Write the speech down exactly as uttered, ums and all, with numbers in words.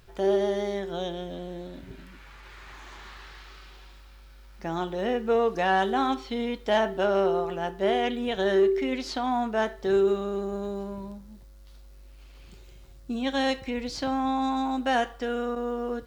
terre. Quand le beau galant fut à bord, la belle y recule son bateau. Il recule son bateau,